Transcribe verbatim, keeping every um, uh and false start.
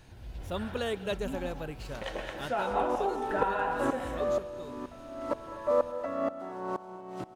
संपल्या एकदाच्या सगळ्या परीक्षा. आता मी परत जाऊ शकतो.